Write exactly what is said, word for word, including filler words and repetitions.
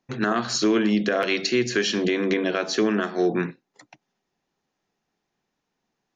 nach Solidarität zwischen den Generationen erhoben.